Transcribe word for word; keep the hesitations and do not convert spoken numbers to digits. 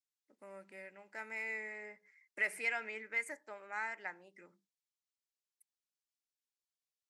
Como que nunca me... Prefiero mil veces tomar la micro.